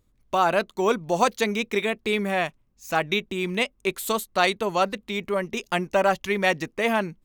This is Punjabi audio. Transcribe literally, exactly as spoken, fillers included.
ਭਾਰਤ ਕੋਲ ਬਹੁਤ ਚੰਗੀ ਕ੍ਰਿਕਟ ਟੀਮ ਹੈ। ਸਾਡੀ ਟੀਮ ਨੇ ਇੱਕ ਸੌ ਸਤਾਈ ਤੋਂ ਵੱਧ ਟੀ ਟਵੰਟੀ ਅੰਤਰਰਾਸ਼ਟਰੀ ਮੈਚ ਜਿੱਤੇ ਹਨ।